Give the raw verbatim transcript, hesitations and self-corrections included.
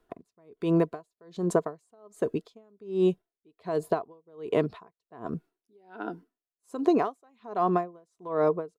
right? Being the best versions of ourselves that we can be, because that will really impact them. Yeah. Something else I had on my list, Laura, was